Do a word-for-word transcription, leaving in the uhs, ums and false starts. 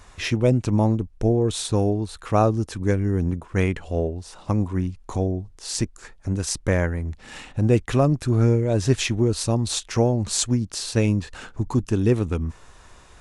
She went among the poor souls crowded together in the great halls, hungry, cold, sick, and despairing, and they clung to her as if she were some strong, sweet saint who could deliver them.